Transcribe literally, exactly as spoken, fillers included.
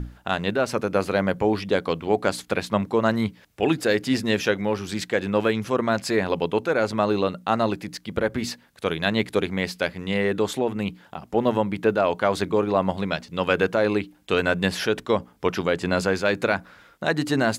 a nedá sa teda zrejme použiť ako dôkaz v trestnom konaní. Policajti z nej však môžu získať nové informácie, lebo doteraz mali len analytický prepis, ktorý na niektorých miestach nie je doslovný a ponovom by teda o kauze Gorila mohli mať nové detaily. To je na dnes všetko. Počúvajte nás aj zajtra. Nájdete nás